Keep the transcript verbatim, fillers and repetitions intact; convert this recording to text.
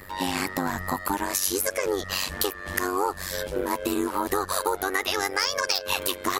えー、あとは心静かに結果を待てるほど大人ではないので結果発